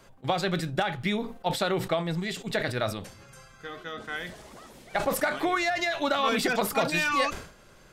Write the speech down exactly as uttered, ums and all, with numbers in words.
Uważaj, będzie Doug bił obszarówką, więc musisz uciekać od razu. Okej, okej, okej. Ja podskakuję, nie udało no mi się podskoczyć. Nie.